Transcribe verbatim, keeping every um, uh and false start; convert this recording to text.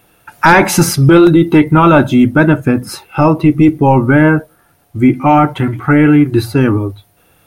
Accessibility technology benefits healthy people where we are temporarily disabled.